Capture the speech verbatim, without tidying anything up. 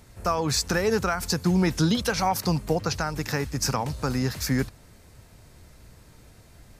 Als Trainer der F C Thun mit Leidenschaft und Bodenständigkeit ins Rampenlicht geführt.